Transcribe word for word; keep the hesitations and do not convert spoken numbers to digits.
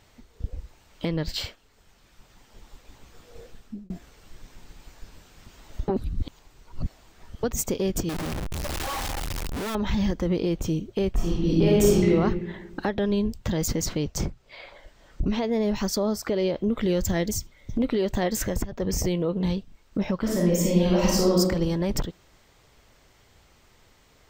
energy. What is the A T V? waa maxay hadaba A T V? A T V A T V waa adenine triphosphate. maxaadana waxa soo hoos galaya nucleotides. nucleotides kaas hadaba sideen ognahay wuxuu ka samaysan yahay waxa soo hoos galaya nitrogen